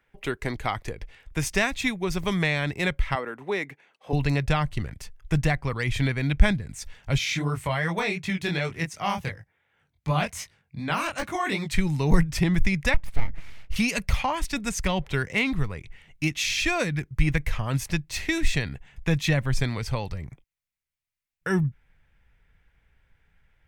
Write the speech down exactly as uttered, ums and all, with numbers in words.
concocted. The statue was of a man in a powdered wig holding a document, the Declaration of Independence, a surefire way to denote its author. But not according to Lord Timothy Deptford. He accosted the sculptor angrily. It should be the Constitution that Jefferson was holding. Er,